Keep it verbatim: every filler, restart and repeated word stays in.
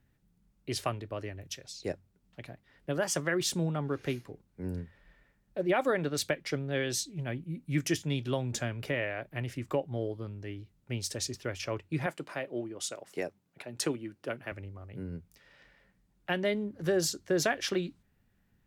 is funded by the N H S. Yep. Okay. Now, that's a very small number of people. Mm. At the other end of the spectrum, there is, you know, you, you just need long-term care. And if you've got more than the means tested threshold, you have to pay it all yourself. Yep. Okay, until you don't have any money. Mm. And then there's there's actually